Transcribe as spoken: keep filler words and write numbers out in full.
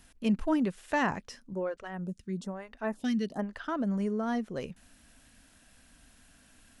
"In point of fact," Lord Lambeth rejoined, "I find it uncommonly lively."